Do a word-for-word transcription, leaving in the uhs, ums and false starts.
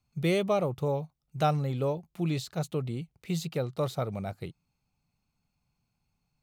बे बारावथ दाननैल police custody physical torture मोनाखै।